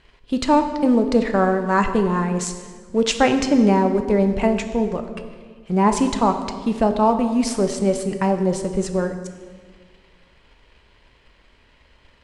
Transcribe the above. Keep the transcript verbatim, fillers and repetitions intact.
He talked and looked at her laughing eyes, which frightened him now with their impenetrable look, and as he talked he felt all the uselessness and idleness of his words.